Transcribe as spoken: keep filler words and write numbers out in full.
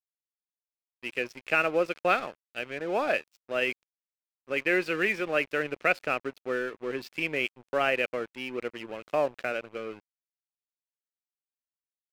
because he kind of was a clown. I mean, it was like, like there's a reason, like during the press conference where, where his teammate and Pride F R D, whatever you want to call him, kind of goes,